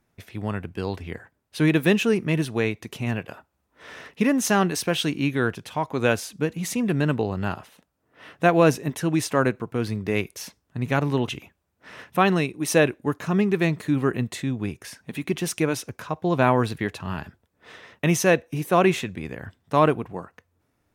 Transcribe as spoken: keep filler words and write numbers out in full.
if he wanted to build here. So he'd eventually made his way to Canada. He didn't sound especially eager to talk with us, but he seemed amenable enough. That was until we started proposing dates, and he got a little G. Finally, we said, we're coming to Vancouver in two weeks. If you could just give us a couple of hours of your time. And he said he thought he should be there, thought it would work.